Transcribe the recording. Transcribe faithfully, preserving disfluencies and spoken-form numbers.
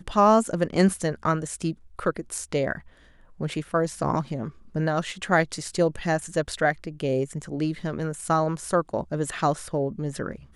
Pause of an instant on the steep, crooked stair when she first saw him, but now she tried to steal past his abstracted gaze and to leave him in the solemn circle of his household misery.